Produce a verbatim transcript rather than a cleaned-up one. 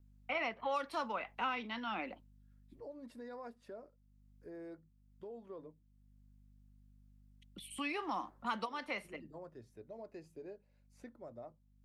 Evet, orta boy. Aynen öyle. Şimdi onun içine yavaşça e, dolduralım. Suyu mu? Ha, domatesleri. Domatesleri. Domatesleri sıkmadan